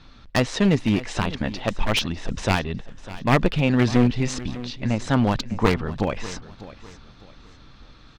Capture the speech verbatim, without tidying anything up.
As soon as the excitement had partially subsided, Barbicane resumed his speech in a somewhat graver voice.